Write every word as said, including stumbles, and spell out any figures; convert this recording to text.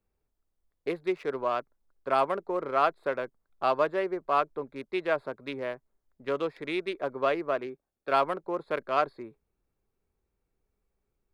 ਇਸ ਦੀ ਸ਼ੁਰੂਆਤ ਤਰਾਵਣਕੋਰ ਰਾਜ ਸੜਕ ਆਵਾਜਾਈ ਵਿਭਾਗ ਤੋਂ ਕੀਤੀ ਜਾ ਸਕਦੀ ਹੈ, ਜਦੋਂ ਸ਼੍ਰੀ ਦੀ ਅਗਵਾਈ ਵਾਲੀ ਤਰਾਵਣਕੋਰ ਸਰਕਾਰ ਸੀ।